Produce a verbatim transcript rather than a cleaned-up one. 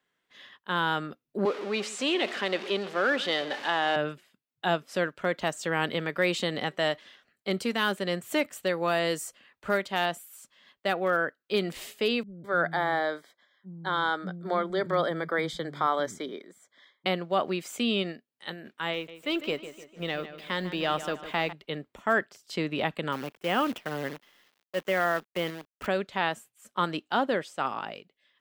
Um, we've seen a kind of inversion of of sort of protests around immigration. At the in two thousand six, there was protests that were in favor of um, more liberal immigration policies. And what we've seen, and I think it's, you know, can be also pegged in part to the economic downturn, that there have been protests on the other side